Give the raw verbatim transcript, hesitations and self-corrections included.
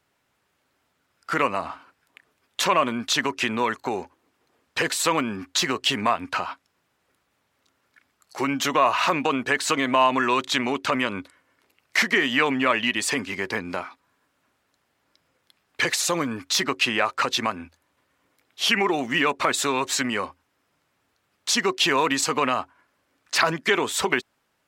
그러나 천하는 지극히 넓고 백성은 지극히 많다. 군주가 한 번 백성의 마음을 얻지 못하면 크게 염려할 일이 생기게 된다. 백성은 지극히 약하지만 힘으로 위협할 수 없으며 지극히 어리석거나 잔꾀로 속을